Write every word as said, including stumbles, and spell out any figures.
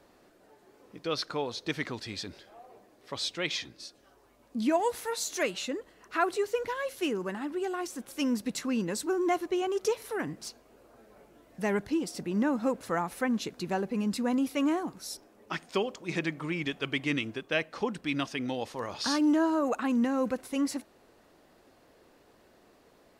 It does cause difficulties and frustrations. Your frustration? How do you think I feel when I realise that things between us will never be any different? There appears to be no hope for our friendship developing into anything else. I thought we had agreed at the beginning that there could be nothing more for us. I know, I know, but things have...